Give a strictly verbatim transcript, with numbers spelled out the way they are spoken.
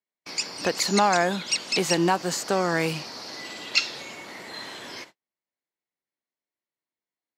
But tomorrow is another story.